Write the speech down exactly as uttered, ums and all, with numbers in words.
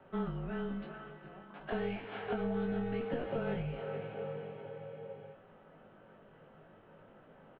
Around, I, I wanna make that body.